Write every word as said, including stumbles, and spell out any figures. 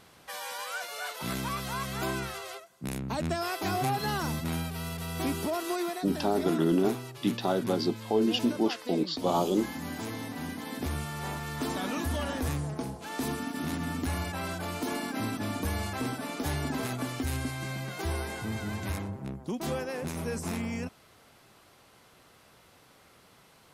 Die Tagelöhne, die teilweise polnischen Ursprungs waren,